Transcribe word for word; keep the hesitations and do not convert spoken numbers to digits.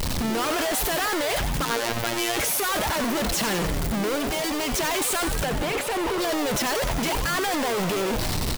नव रेस्तरां में पालक पनीरक स्वाद अद्भुत छल। नून तेल मिरचाई सब ततेक संतुलन में छल जे आनंद आबि गेल।